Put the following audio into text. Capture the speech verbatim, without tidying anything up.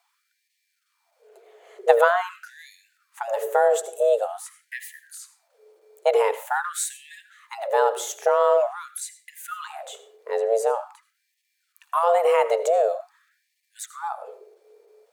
The vine grew from the first eagle's efforts. It had fertile soil and developed strong roots and foliage as a result. All it had to do was grow.